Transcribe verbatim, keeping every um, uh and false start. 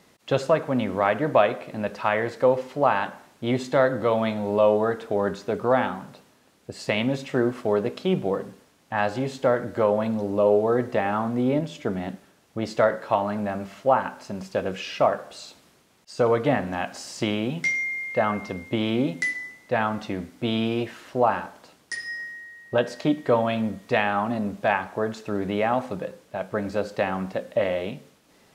Just like when you ride your bike and the tires go flat, you start going lower towards the ground. The same is true for the keyboard. As you start going lower down the instrument, we start calling them flats instead of sharps. So again, that's C, down to B, down to B flat. Let's keep going down and backwards through the alphabet. That brings us down to A.